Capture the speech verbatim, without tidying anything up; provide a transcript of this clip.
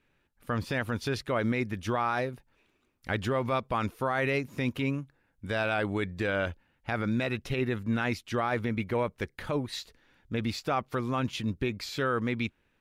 from San Francisco. I made the drive. I drove up on Friday thinking that I would uh, have a meditative, nice drive, maybe go up the coast, maybe stop for lunch in Big Sur, maybe